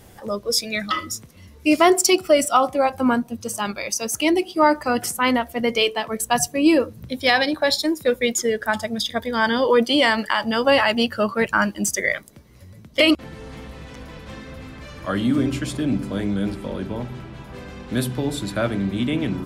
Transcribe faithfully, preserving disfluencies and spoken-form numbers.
at local senior homes. The events take place all throughout the month of December, so scan the Q R code to sign up for the date that works best for you. If you have any questions, feel free to contact Mister Capilano or D M at Novi Ivy Cohort on Instagram. Thank you. Are you interested in playing men's volleyball? Miss Pulse is having a meeting and